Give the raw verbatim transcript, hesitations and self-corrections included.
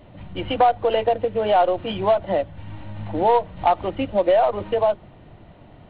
इसी बात को लेकर के जो ये आरोपी युवक है वो आक्रोशित हो गया और उसके बाद